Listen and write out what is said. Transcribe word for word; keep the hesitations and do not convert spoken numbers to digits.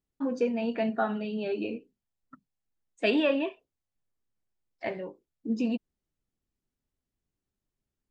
मुझे नहीं, कंफर्म नहीं है ये। सही है ये? चलो, जीत।